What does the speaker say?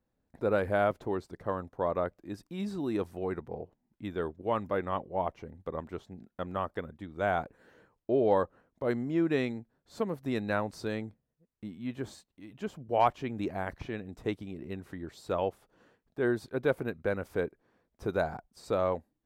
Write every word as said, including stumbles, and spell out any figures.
that I have towards the current product is easily avoidable. Either one, by not watching, but I'm just, I'm not going to do that, or by muting some of the announcing. You just, just watching the action and taking it in for yourself, there's a definite benefit to that. So